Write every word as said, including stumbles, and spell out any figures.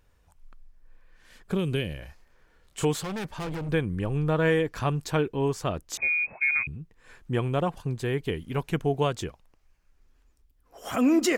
그런데 조선에 파견된 명나라의 감찰 의사 명나라 황제에게 이렇게 보고하죠. 황제,